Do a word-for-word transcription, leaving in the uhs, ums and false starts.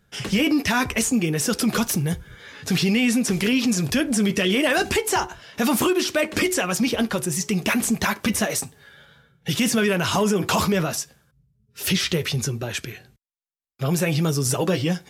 Jeden Tag essen gehen, das ist doch zum Kotzen, ne? Zum Chinesen, zum Griechen, zum Türken, zum Italiener, immer Pizza! Ja, von früh bis spät Pizza. Was mich ankotzt, das ist den ganzen Tag Pizza essen. Ich geh jetzt mal wieder nach Hause und koch mir was. Fischstäbchen zum Beispiel. Warum ist eigentlich immer so sauber hier?